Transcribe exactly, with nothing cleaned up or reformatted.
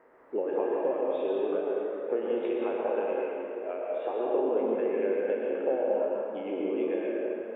內學多唔少嘅，佢以前係我哋誒首都領地嘅地方議會嘅